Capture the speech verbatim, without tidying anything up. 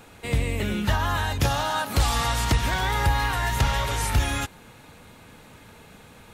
And I got lost in her eyes, I was